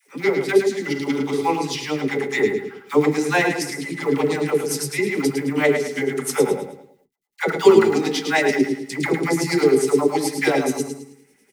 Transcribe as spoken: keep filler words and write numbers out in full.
Ну, как бы представьте себе, что такой такой сложно сочиненный коктейль, но вы не знаете, из каких компонентов это состоит, и воспринимаете себя как целое. Как только вы начинаете декомпозировать самого себя на